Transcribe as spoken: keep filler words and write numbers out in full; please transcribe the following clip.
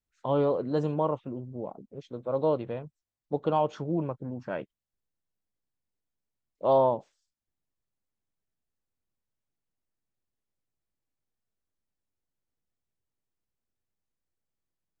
اه يا- لازم مرة في الأسبوع، مش للدرجة دي فاهم. ممكن أقعد شهور ما أكلوش عادي. اه.